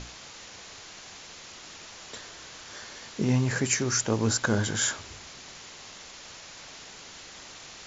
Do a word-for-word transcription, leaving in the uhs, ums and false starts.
я не хочу чтобы скажешь